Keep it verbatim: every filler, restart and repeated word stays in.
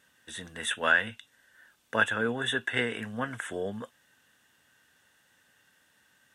in this way, but I always appear in one form